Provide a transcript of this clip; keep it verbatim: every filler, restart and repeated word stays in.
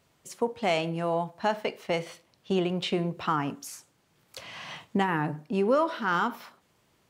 It's for playing your Perfect Fifth Healing Tune pipes. Now, you will have